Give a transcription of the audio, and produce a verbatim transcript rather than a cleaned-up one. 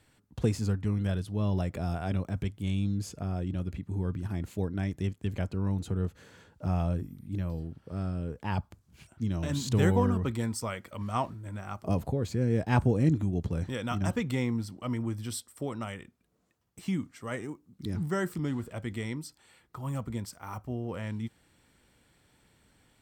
places are doing that as well. Like uh, I know Epic Games, uh, you know, the people who are behind Fortnite, they've they've got their own sort of, uh, you know, uh, app, you know, and store. They're going up against like a mountain and Apple. Of course, yeah, yeah, Apple and Google Play. Yeah, now you know? Epic Games, I mean, with just Fortnite, huge, right? It, yeah, very familiar with Epic Games going up against Apple and.